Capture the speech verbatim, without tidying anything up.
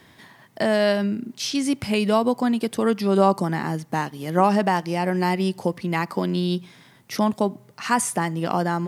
چیزی پیدا بکنی که تو رو جدا کنه از بقیه. راه بقیه رو نری، کپی نکنی، چون خب هستن دیگه آدم